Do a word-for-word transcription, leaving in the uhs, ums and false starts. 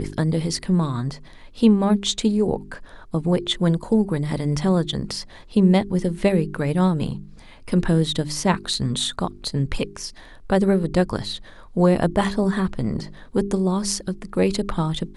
under his command, he marched to York, of which, when Colgrin had intelligence, he met with a very great army, composed of Saxons, Scots, and Picts, by the river Douglas, where a battle happened, with the loss of the greater part of